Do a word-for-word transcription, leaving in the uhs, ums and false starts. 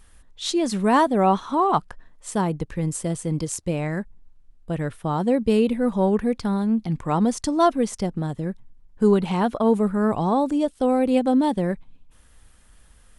"She is rather a hawk," sighed the princess in despair. But her father bade her hold her tongue and promised to love her stepmother, who would have over her all the authority of a mother.